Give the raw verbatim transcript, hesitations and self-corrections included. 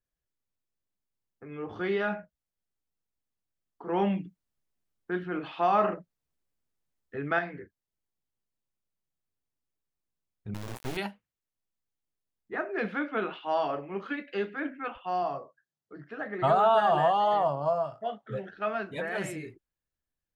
الملوخية، كرومب، فلفل الحار، المانجا. الملوخية. يا ابني الفلفل الحار، ملوخية ايه؟ فلفل حار. قلت لك الإجابة اه سهلة. اه اه فكر خمس يا ابني بس دقايق.